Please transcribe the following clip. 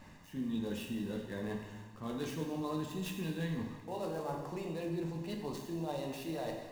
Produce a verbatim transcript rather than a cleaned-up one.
Sünniler, Şiiler yani kardeş olmamaları için hiçbir neden yok. All of them are clean, very beautiful people, Sunni and Shia.